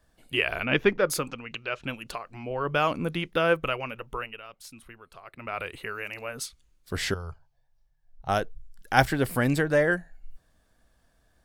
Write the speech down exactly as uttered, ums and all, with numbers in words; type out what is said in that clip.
Yeah, and I think that's something we could definitely talk more about in the deep dive, but I wanted to bring it up since we were talking about it here anyways. For sure. Uh, after the friends are there,